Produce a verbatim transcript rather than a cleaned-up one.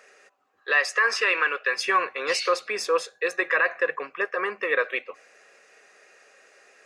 La estancia y manutención en estos pisos es de carácter completamente gratuito.